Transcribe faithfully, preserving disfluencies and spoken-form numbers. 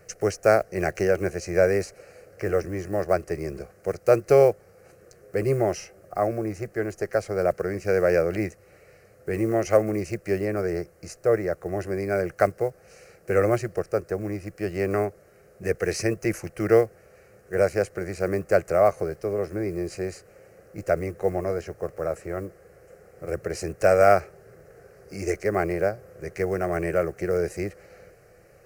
respuesta en aquellas necesidades que los mismos van teniendo. Por tanto, venimos a un municipio, en este caso de la provincia de Valladolid, venimos a un municipio lleno de historia como es Medina del Campo, pero lo más importante, un municipio lleno de presente y futuro, gracias precisamente al trabajo de todos los medinenses y también, como no, de su corporación representada, y de qué manera, de qué buena manera, lo quiero decir,